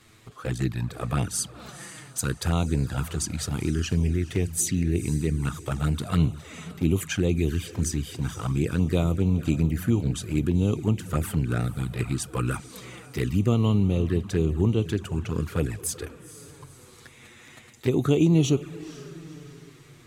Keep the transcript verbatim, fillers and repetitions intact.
Präsident Abbas. Seit Tagen greift das israelische Militär Ziele in dem Nachbarland an. Die Luftschläge richten sich nach Armeeangaben gegen die Führungsebene und Waffenlager der Hisbollah. Der Libanon meldete hunderte Tote und Verletzte. Der ukrainische